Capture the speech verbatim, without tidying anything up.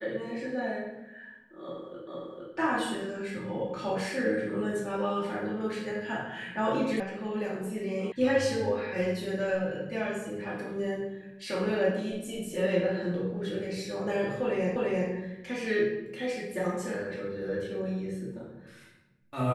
应该是在，呃呃，大学的时候考试什么乱七八糟的，反正都没有时间看。然后一直之后两季连一开始我还觉得第二季它中间省略了第一季结尾的很多故事，有点失望。但是后来后来开始开始讲起来的时候，觉得挺有意思的。